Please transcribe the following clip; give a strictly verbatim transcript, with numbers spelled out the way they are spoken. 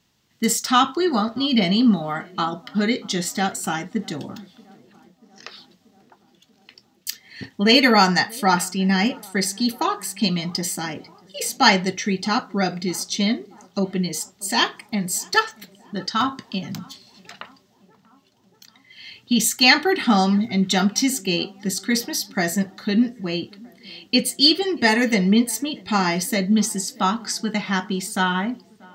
This top we won't need anymore. I'll put it just outside the door. Later on that frosty night, Frisky Fox came into sight. He spied the treetop, rubbed his chin, opened his sack, and stuffed the top in. He scampered home and jumped his gate. This Christmas present couldn't wait. It's even better than mincemeat pie, said Missus Fox with a happy sigh.